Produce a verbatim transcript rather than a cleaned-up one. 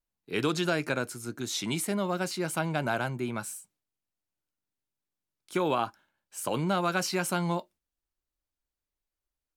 江戸時代から続く老舗の和菓子屋さんが並んでいます。今日はそんな和菓子屋さんを